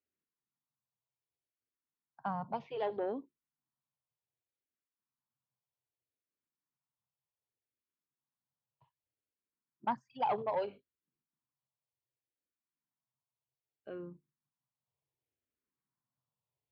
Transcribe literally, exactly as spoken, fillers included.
Ờ, bác sĩ là bố. Bác sĩ là ông nội. Ừ.